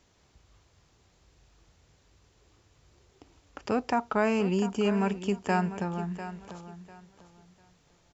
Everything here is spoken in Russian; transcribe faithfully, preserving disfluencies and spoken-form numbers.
кто такая лидия маркитантова